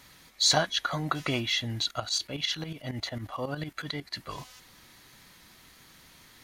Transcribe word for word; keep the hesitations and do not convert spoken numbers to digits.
Such congregations are spatially and temporally predictable.